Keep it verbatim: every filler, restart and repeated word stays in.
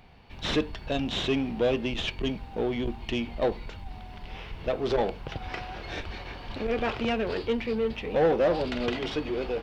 Sit and sing by the spring, O U T, out. That was all. And what about the other one, Entry Mentry? Oh, that one, uh, you said you had a...